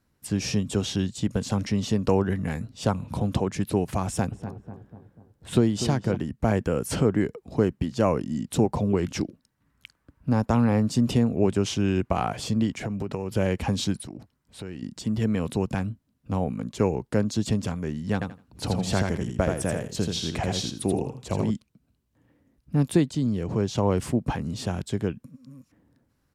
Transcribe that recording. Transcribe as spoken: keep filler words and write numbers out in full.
资讯就是基本上均线都仍然向空头去做发散，所以下个礼拜的策略会比较以做空为主。那当然今天我就是把心力全部都在看世足，所以今天没有做单，那我们就跟之前讲的一样，从下个礼拜再正式开始做交易。那最近也会稍微复盘一下这个